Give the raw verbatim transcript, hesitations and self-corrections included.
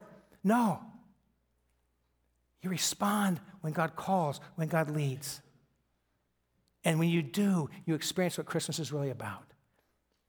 No. You respond when God calls, when God leads. And when you do, you experience what Christmas is really about.